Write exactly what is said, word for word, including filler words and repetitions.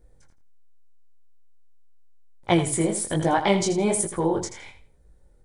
A S I S and our engineer support